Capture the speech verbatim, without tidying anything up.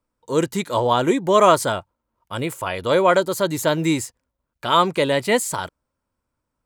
अर्थीक अहवालूय बरो आसा आनी फायदोय वाडत आसा दिसान दीस. काम केल्याचें सार्थक दिसता.